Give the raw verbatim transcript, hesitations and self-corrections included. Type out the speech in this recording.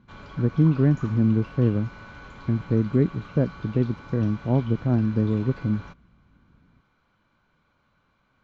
The king granted him this favor, and paid great respect to David's parents all the time they were with him.